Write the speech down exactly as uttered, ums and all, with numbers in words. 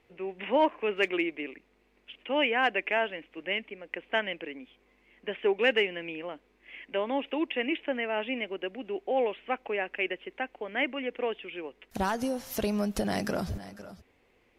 duboko zaglibili. Što ja da kažem studentima kad stanem pred njih? Da se ugledaju na Mila. Da ono što uče ništa ne važi nego da budu ološ svakojaka i da će tako najbolje proći u životu. Radio Free Montenegro.